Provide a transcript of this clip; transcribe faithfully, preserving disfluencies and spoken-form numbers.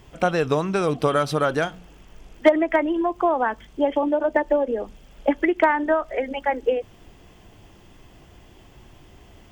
¿De dónde, doctora Soraya? Del mecanismo COVAX y el fondo rotatorio, explicando el mecanismo.